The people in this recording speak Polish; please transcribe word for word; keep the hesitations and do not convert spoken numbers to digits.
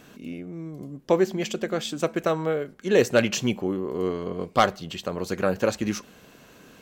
I powiedz mi jeszcze tego, zapytam, ile jest na liczniku partii gdzieś tam rozegranych, teraz kiedy już